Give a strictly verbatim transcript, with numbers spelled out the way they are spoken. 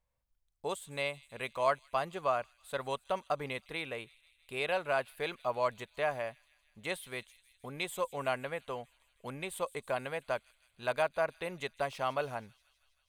ਉਸ ਨੇ ਰਿਕਾਰਡ ਪੰਜ ਵਾਰ ਸਰਵੋਤਮ ਅਭਿਨੇਤਰੀ ਲਈ ਕੇਰਲ ਰਾਜ ਫਿਲਮ ਅਵਾਰਡ ਜਿੱਤਿਆ ਹੈ, ਜਿਸ ਵਿੱਚ ਉੱਨੀ ਸੌ ਉਣਨਵੇਂ ਤੋਂ ਉੱਨੀ ਸੌ ਇਕਣਵੇਂ ਤੱਕ ਲਗਾਤਾਰ ਤਿੰਨ ਜਿੱਤਾਂ ਸ਼ਾਮਲ ਹਨ।